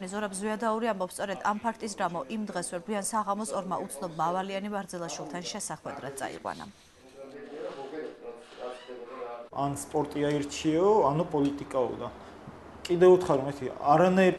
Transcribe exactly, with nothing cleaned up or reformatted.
ზურაბ ზვიადაური ამბობს, სწორედ ამ ფაქტის გამო იმ დღეს ვერბიან საღამოს ორმა უცნობ მავალიანი ბარძალაშვილთან შესახვედრად წაიყვანა. ან სპორტი აირჩიო, ანუ პოლიტიკაო და კიდევ ვთქარ, რომ ეს არანაირ